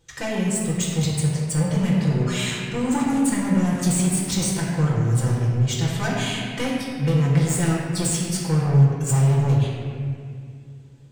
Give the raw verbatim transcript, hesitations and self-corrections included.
Tka je sto čtyřicet centimetrů. Původní cena byla tisíc tři sta korun za jedny štafle, teď by nabízel tisíc korun za jedny.